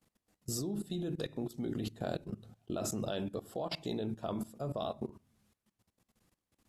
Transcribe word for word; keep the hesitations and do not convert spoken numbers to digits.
So viele Deckungsmöglichkeiten lassen einen bevorstehenden Kampf erwarten.